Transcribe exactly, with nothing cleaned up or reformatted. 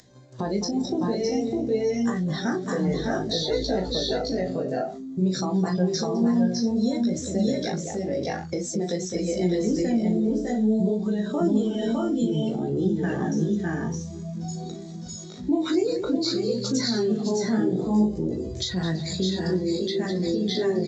حالتون خوبه؟ الحمدلله شکر خدا. میخوام براتون یه قصه بگم. اسم قصه امروزمون مهره های ایرانی هست. مهره کوچیک تنها بود، چرخید